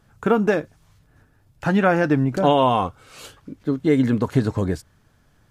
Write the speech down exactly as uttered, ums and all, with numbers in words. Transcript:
그런데 단일화해야 됩니까? 어, 좀 얘기를 좀 더 계속하겠습니다.